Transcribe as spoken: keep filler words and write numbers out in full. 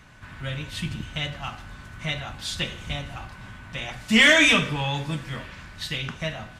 Ready? Sweetie, head up. Head up. Stay. Head up. Back. There you go. Good girl. Stay. Head up.